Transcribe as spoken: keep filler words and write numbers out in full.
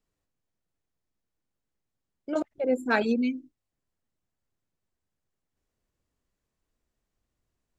Não vai querer sair, né?